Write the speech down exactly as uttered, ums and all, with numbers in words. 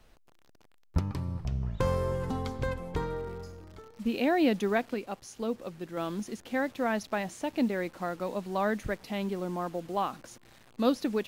The area directly upslope of the drums is characterized by a secondary cargo of large rectangular marble blocks, most of which